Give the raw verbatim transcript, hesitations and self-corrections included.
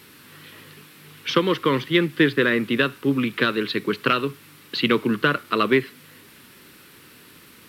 Somos conscientes de la entidad pública del secuestrado, sin ocultar a la vez